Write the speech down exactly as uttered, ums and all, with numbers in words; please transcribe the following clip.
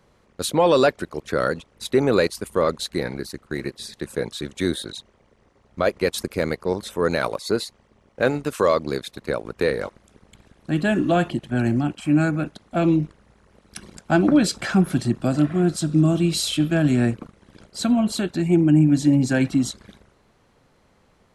A small electrical charge stimulates the frog's skin to secrete its defensive juices. Mike gets the chemicals for analysis, and the frog lives to tell the tale. They don't like it very much, you know, but um, I'm always comforted by the words of Maurice Chevalier. Someone said to him when he was in his eighties,